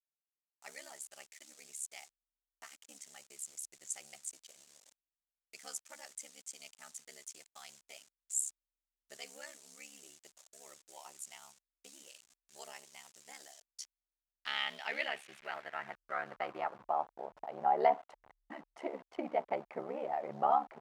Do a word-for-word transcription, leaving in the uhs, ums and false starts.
I realised that I couldn't really step back into my business with the same message anymore. Because productivity and accountability are fine things, but they weren't really the core of what I was now being, what I had now developed. And I realised as well that I had thrown the baby out with the bathwater. You know, I left a two, two decade career in marketing